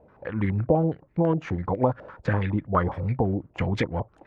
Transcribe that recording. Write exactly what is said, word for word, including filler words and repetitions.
聯邦安全局咧就係列為恐怖組織喎。